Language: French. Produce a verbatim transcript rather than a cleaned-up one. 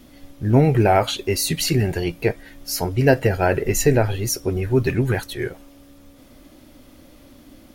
Longues, larges et subcylindriques, sont bilatérales et s'élargissent au niveau de l'ouverture.